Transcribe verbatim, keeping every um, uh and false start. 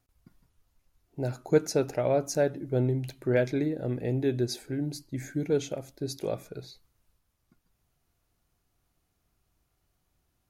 Nach kurzer Trauerzeit übernimmt Bradley am Ende des Films die Führerschaft des Dorfes.